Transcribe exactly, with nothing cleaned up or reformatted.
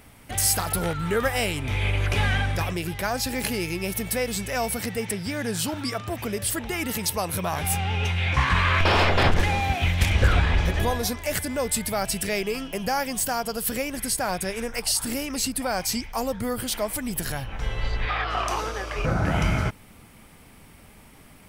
Het staat er op nummer één. De Amerikaanse regering heeft in tweeduizend elf een gedetailleerde zombie-apocalypse verdedigingsplan gemaakt. Het plan is een echte noodsituatietraining en daarin staat dat de Verenigde Staten in een extreme situatie alle burgers kan vernietigen.